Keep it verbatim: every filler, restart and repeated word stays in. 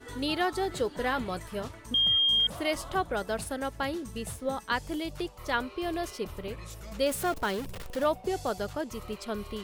ନୀରଜ ଚୋପ୍ରା ମଧ୍ୟ ଶ୍ରେଷ୍ଠ ପ୍ରଦର୍ଶନ ପାଇଁ ବିଶ୍ୱ ଆଥଲେଟିକ୍ ଚାମ୍ପିଅନशिप्‌ରେ ଦେଶ ପାଇଁ ରୌପ୍ୟ ପଦକ ଜିତିଛନ୍ତି ।